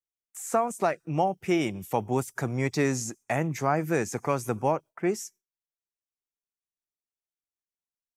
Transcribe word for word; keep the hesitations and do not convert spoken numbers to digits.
Sounds like more pain for both commuters and drivers across the board, Chris?